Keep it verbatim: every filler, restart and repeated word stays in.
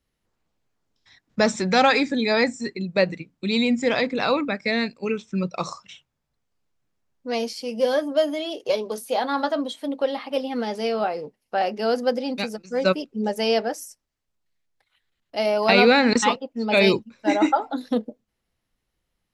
بس ده رأيي في الجواز البدري. قولي لي انت رأيك الأول، بعد كده نقول في المتأخر. ماشي، جواز بدري يعني بصي انا عامه بشوف ان كل حاجه ليها مزايا وعيوب، فجواز بدري انت لا بالظبط. ذكرتي المزايا بس. آه وانا ايوه انا لسه معاكي في قلت المزايا عيوب. دي بصراحه.